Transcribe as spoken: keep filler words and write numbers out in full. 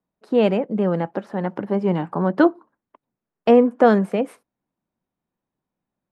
quiere de una persona profesional como tú. Entonces,